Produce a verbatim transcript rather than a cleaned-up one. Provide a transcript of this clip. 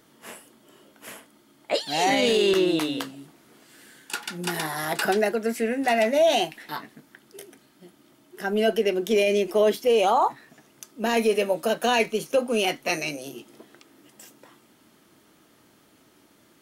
에이.まあこんなことするんならね、あ、髪の毛でもきれいにこうしてよ、眉毛でもかかえてしとくんやったのに。